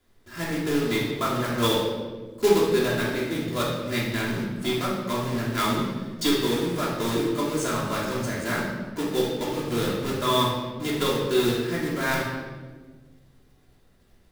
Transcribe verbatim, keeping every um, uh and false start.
hai mươi tư đến ba mươi lăm độ. Khu vực từ Đà Nẵng đến Bình Thuận ngày nắng, phía Bắc có nơi nắng nóng, chiều tối và tối có mưa rào và dông rải rác, cục bộ có mưa vừa mưa to, nhiệt độ từ hai mươi ba